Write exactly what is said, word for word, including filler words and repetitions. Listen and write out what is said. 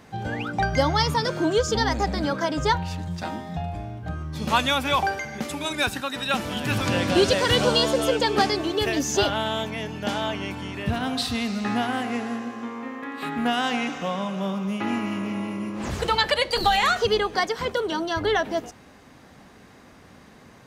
영화에서는 공유 씨가 맡았던 역할이죠? 실장. 안녕하세요. 총각내야 책가게 대장 이태성입니다. 뮤지컬을 통해 승승장구하던 윤현미 씨. 당신은 나의, 나의 어머니. 그동안 그랬던 거야? 티비로까지 활동 영역을 넓혔죠.